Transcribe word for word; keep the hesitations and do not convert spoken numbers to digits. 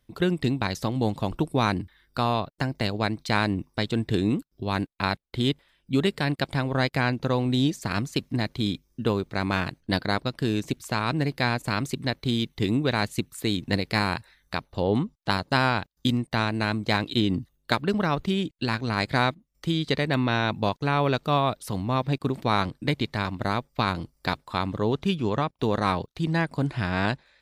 ครึ่งถึงบ่ายสองโมงของทุกวันก็ตั้งแต่วันจันทร์ไปจนถึงวันอาทิตย์อยู่ด้วยกันกับทางรายการตรงนี้สามสิบนาทีโดยประมาณนะครับก็คือ สิบสามนาฬิกาสามสิบนาทีถึงเวลา สิบสี่นาฬิกากับผมตาตาอินตานามยางอินกับเรื่องราวที่หลากหลายครับที่จะได้นำมาบอกเล่าแล้วก็ส่งมอบให้คุณผู้ฟังได้ติดตามรับฟังกับความรู้ที่อยู่รอบตัวเราที่น่าค้นหา